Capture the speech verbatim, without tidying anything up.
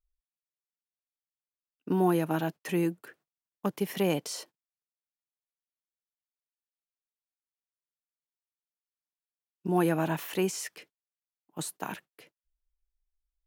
må jag vara trygg och tillfreds. Må jag vara frisk och stark.